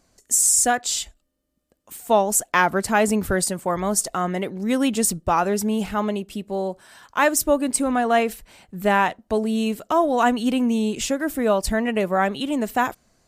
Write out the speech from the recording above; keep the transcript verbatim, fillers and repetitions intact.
such false advertising first and foremost. Um, and it really just bothers me how many people I've spoken to in my life that believe, oh, well, I'm eating the sugar-free alternative or I'm eating the fat